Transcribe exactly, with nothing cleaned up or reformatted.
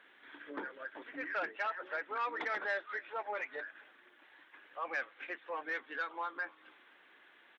It's on top of it. Well, we're going to have pictures of it again. I'm going to have a piss on there if you don't mind, man.